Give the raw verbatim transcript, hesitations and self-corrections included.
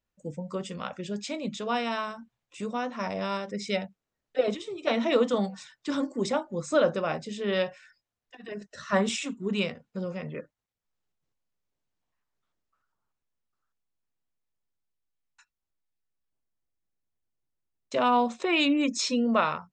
古风歌曲嘛，比如说《千里之外》呀、《菊花台》呀这些。对，就是你感觉它有一种就很古香古色的，对吧？就是对对，含蓄古典那种感觉。叫费玉清吧，